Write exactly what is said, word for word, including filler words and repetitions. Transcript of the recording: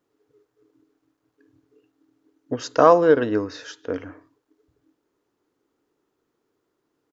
усталый родился что ли